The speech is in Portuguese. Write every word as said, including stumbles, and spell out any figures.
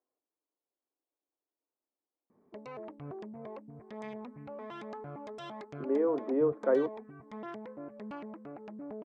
Meu Deus, caiu.